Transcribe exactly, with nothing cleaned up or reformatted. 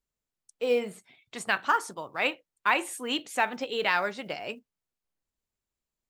is just not possible, right? I sleep seven to eight hours a day.